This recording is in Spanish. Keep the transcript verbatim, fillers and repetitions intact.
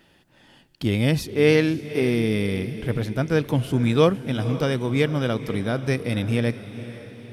quien es el eh, representante del consumidor en la Junta de Gobierno de la Autoridad de Energía Eléctrica